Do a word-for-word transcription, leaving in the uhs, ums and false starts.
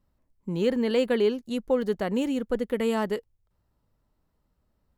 நீர்நிலைகளில் இப்பொழுது தண்ணீர் இருப்பது கிடையாது.